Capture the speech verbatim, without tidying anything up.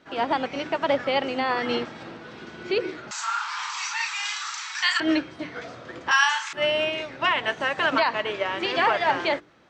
O sea, no tienes que aparecer ni nada, ni... ¿Sí? Hace... Bueno, sabe con la mascarilla, ya. Sí, no ya, importa. Ya, sí.